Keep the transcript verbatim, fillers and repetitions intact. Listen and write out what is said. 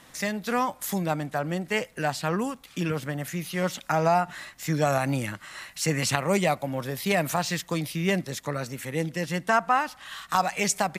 Centro fundamentalmente la salud y los beneficios a la ciudadanía. Se desarrolla, como os decía, en fases coincidentes con las diferentes etapas. Esta